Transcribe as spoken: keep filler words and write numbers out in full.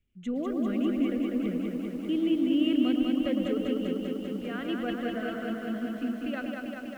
ಜೋರ್ ಮಣಿ ಬೀಳುತ್ತೆ, ಇಲ್ಲಿ ನೀರ್ ಮತ್ ಮತ್ತ ಜೊತೆ ಬ್ಯಾನಿ ಬರ್ತದ, ಚಿಂತಿ ಆಗ್ತದ.